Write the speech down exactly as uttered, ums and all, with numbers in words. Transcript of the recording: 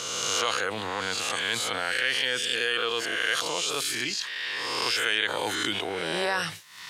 zag hem op het moment van haar. Kreeg je het idee dat het oprecht was, dat verdriet? Voor zover je erover kunt horen. Ja,